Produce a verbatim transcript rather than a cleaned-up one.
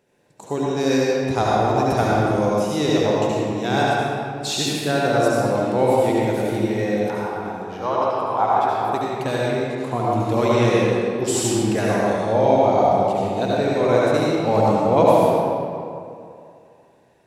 کل تعهد تبلیغاتی حاکمیت چیزی کرد از مالباف یک دفعه احمدی‌نژاد قبلش فکر می‌کردیم کاندیدای اصولگراها و حاکمیت به عبارتی آدیباف